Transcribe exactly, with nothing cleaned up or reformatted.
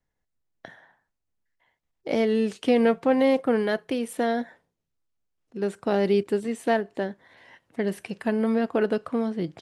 El que uno pone con una tiza los cuadritos y salta. Pero es que acá no me acuerdo cómo se llama.